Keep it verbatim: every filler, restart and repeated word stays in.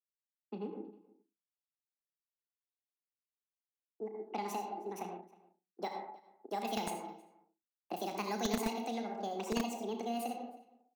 Ujú. Mm, pero no sé, no sé. Yo yo prefiero eso. Prefiero estar loco y no saber que estoy loco, porque imagínate el sufrimiento que debe ser.